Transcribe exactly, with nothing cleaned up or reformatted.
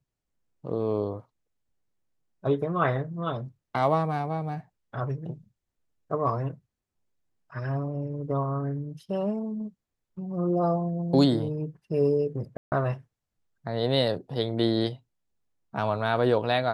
เออเอาอีกนิดหน่อยนะนิดหน่อยเอาว่ามาว่ามาเอาไปก็บอกเนี่ย I don't care how long อุ้ย it takes อะไรอันนี้เนี่ยเพลงดีอ่าหมดมาประโยคแรกก่อน